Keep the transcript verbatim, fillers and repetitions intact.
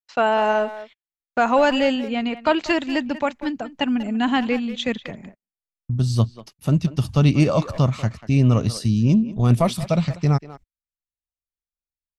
ف فهو لل يعني culture للديبارتمنت اكتر من انها للشركة يعني. بالظبط. فانت بتختاري ايه اكتر حاجتين رئيسيين، وما ينفعش تختاري حاجتين